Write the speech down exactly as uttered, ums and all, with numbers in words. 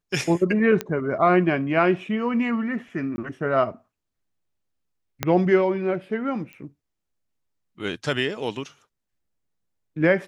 Olabilir tabii. Aynen. Yani şey oynayabilirsin. Mesela zombi oyunları seviyor musun? Ve tabii olur. Left